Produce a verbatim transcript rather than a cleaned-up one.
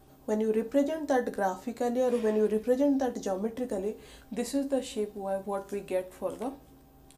When you represent that graphically or when you represent that geometrically, this is the shape what we get for the